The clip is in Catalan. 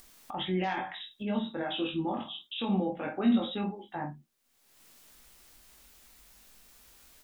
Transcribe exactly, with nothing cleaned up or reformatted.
Els llacs i els braços morts són molt freqüents al seu voltant.